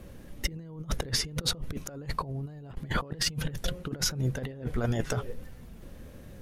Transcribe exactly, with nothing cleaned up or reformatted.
Tiene unos trescientos hospitales con una de las mejores infraestructuras sanitarias del planeta.